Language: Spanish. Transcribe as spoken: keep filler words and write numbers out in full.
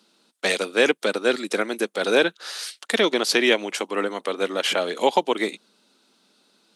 perder, perder, literalmente perder, creo que no sería mucho problema perder la llave. Ojo porque